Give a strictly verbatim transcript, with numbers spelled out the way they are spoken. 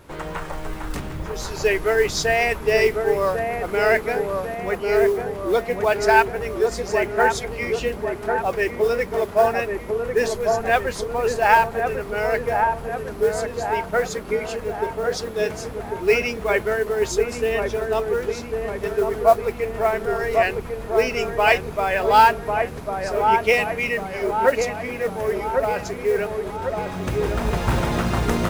This is a very sad day for America. When you look at what's happening, this is a persecution of a political opponent. This was never supposed to happen in America. This is the persecution of the person that's leading by very, very substantial numbers in the Republican primary and leading Biden by a lot. So you can't beat him, you persecute him or you prosecute him.